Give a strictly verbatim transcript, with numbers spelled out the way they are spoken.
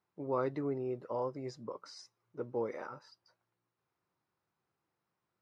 “Why do we need all these books?” the boy asked.